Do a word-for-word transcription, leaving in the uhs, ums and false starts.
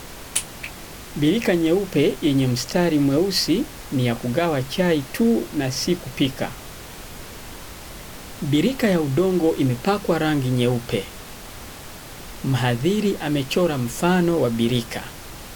Birika nyeupe yenye mstari mweusi ni ya kugawa chai tu na si kupika. Birika ya udongo imepakwa rangi nyeupe. Mhadhiri amechora mfano wa birika.